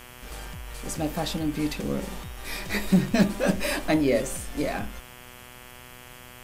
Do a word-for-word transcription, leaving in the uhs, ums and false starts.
It's my fashion and beauty world. And yes, yeah.